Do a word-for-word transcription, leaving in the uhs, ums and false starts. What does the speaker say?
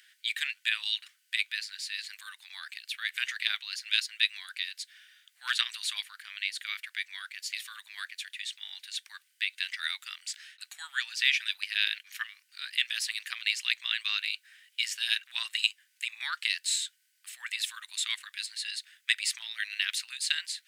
you couldn't build big businesses in vertical markets, right? Venture capitalists invest in big markets. Horizontal software companies go after big markets. These vertical markets are too small to support big venture outcomes. The core realization that we had from uh, investing in companies like Mindbody is that while the, the markets for these vertical software businesses may be smaller in an absolute sense,